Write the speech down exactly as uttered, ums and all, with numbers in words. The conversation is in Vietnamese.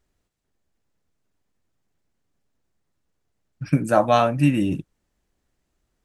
Dạ vâng, thì, thì